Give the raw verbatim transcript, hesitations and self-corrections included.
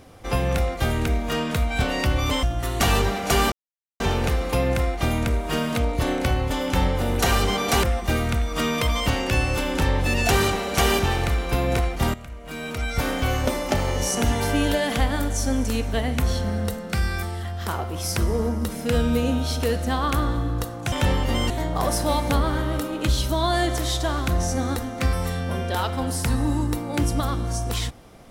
Die brechen, hab ich so für mich getan. Aus vorbei, ich wollte stark sein, und da kommst du und machst mich